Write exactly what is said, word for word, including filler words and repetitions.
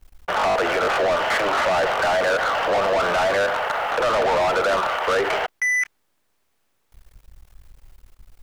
Holly Uniform two five niner, one one niner. I don't know, we're onto them. Break.